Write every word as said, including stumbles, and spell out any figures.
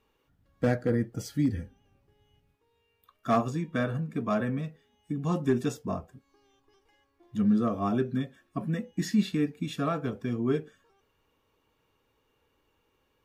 पैकर एक तस्वीर है। कागजी पैरहन के बारे में एक बहुत दिलचस्प बात है जो मिर्जा गालिब ने अपने इसी शेर की शरह करते हुए